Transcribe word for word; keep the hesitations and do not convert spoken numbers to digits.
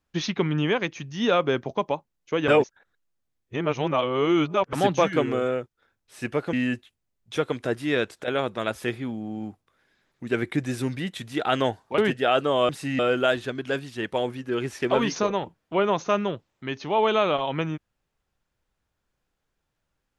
réfléchis comme univers et tu te dis, ah ben pourquoi pas. Tu vois, il y a Non, et ma on a, euh, on a vraiment c'est pas dû. comme, euh, euh, c'est pas comme, tu tu vois, comme t'as dit euh, tout à l'heure dans la série où où il y avait que des zombies, tu dis ah non, Ouais, tu t'es oui. dit ah non, euh, même si euh, là jamais de la vie, j'avais pas envie de risquer Ah ma oui, vie ça quoi. non. Ouais, non, ça non. Mais tu vois, ouais, là, là, en Man in-